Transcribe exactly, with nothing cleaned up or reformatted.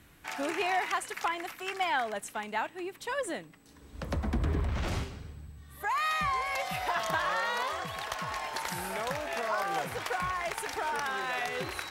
Who here has to find the female? Let's find out who you've chosen. Frank! No problem. Oh, surprise, surprise.